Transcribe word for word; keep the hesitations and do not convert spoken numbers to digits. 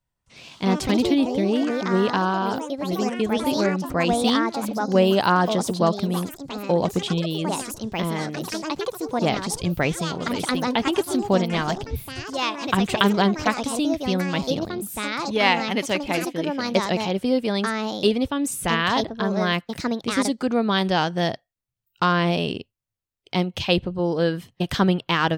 And twenty twenty-three, we are living fearlessly. We're embracing. We are just welcoming all opportunities. Yeah, just embracing. And I think, I think it's important. Yeah, now. just embracing all of those I'm, things. I'm, I think it's important now. Like, yeah, and it's I'm, okay I'm, I'm practicing like, feeling my feelings. Sad, yeah, and, like, and it's okay to feel your feelings. It's okay to feel your feelings. Even if I'm sad, I'm like, this is a good reminder that I am capable of yeah, coming out of